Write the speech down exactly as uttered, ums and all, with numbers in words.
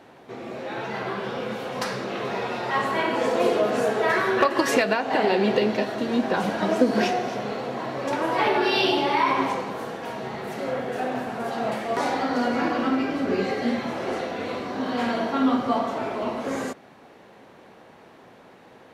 Poco si adatta alla vita in cattività. Fanno